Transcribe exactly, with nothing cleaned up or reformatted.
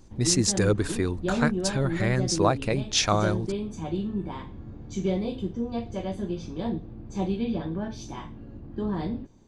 Missus Durbeyfield clapped her hands like a child. 주변에 교통약자가 서 계시면 자리를 양보합시다. 또한